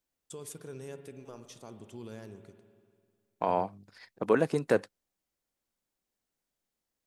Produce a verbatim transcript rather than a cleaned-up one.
بس هو الفكرة إن هي بتجمع ماتشات على البطولة يعني وكده. اه. طب بقول لك انت